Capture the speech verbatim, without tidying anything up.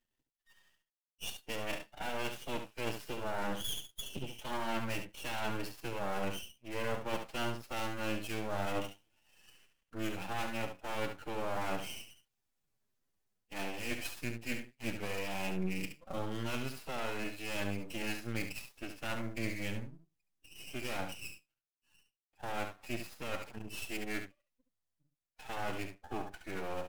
İşte Ayasofya'sı var, Sultanahmet Camisi var, Yerebatan Sarnıcı var, Gülhane Parkı var. Yani hepsi dip dibe yani. Onları sadece yani gezmek istesem bir gün sürer. Fatih zaten şehir tarih kokuyor.